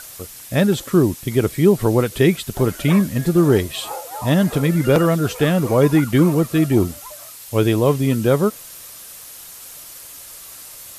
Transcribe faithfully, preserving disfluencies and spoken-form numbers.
and his crew to get a feel for what it takes to put a team into the race, and to maybe better understand why they do what they do, why they love the endeavor,